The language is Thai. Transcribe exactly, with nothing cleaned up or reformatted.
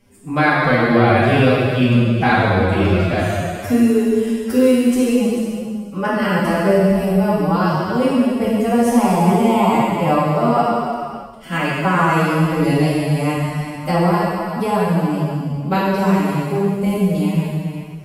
มากไปกว่าที่เรากินตามปกติครับคือคือจริงๆมันอาจจะเป็นเพียงแบบว่าเอ้ยมันเป็นกระแสแหละเดี๋ยวก็หายไปหรืออะไรอย่างเงี้ยแต่ว่าอย่างบางอย่างพูดเต้นเนี้ย